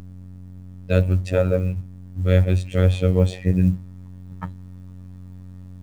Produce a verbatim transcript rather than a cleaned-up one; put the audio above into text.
That would tell him where his treasure was hidden.